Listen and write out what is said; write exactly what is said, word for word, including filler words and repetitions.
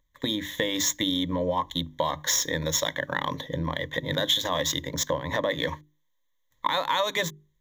face the Milwaukee Bucks in the second round, in my opinion. That's just how I see things going. How about you? I, I would give